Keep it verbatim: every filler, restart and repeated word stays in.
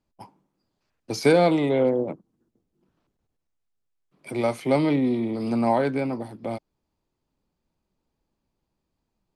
بس هي ال- الافلام اللي من النوعيه دي انا بحبها.